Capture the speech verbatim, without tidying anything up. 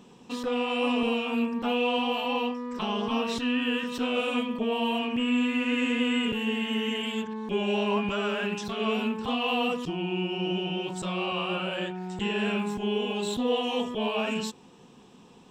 圣道它是真光明，我们称它主宰，天父所欢喜。